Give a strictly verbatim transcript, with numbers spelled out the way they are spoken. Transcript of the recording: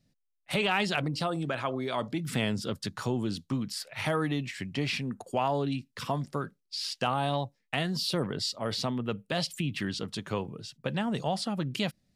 Hey guys, I've been telling you about how we are big fans of Tecovas boots. Heritage, tradition, quality, comfort, style, and service are some of the best features of Tecovas. But now they also have a gift.